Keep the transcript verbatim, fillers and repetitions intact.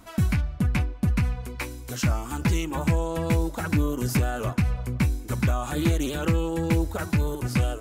كشاهنتي ما هو كعبور زارع قبلها يري هرو كعبور زارع